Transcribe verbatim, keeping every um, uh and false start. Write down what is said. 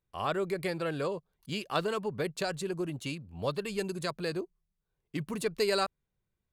ఆరోగ్య కేంద్రంలో ఈ అదనపు బెడ్ ఛార్జీల గురించి మొదట ఎందుకు చెప్పలేదు? ఇప్పుడు చెప్తే ఎలా?